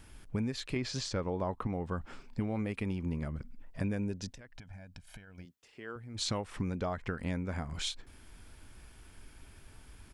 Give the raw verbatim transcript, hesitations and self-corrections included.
When this case is settled, I'll come over and we'll make an evening of it." And then the detective had to fairly tear himself from the doctor and the house.